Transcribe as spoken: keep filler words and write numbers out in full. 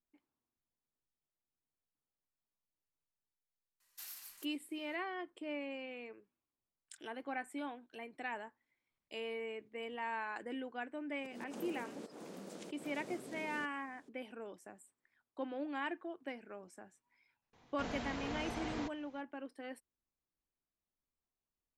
Quisiera que la decoración, la entrada eh, de la, del lugar donde alquilamos, quisiera que sea de rosas, como un arco de rosas, porque también ahí sería un buen lugar para ustedes